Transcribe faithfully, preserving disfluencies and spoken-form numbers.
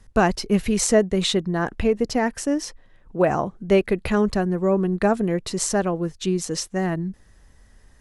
But if he said they should not pay the taxes, well, they could count on the Roman governor to settle with Jesus then.